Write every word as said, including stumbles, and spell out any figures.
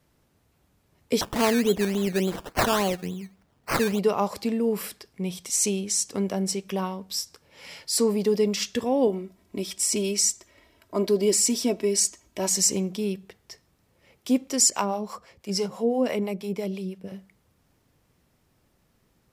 Ich kann dir die Liebe nicht zeigen, so wie du auch die Luft nicht siehst und an sie glaubst, so wie du den Strom nicht siehst und du dir sicher bist, dass es ihn gibt, gibt es auch diese hohe Energie der Liebe.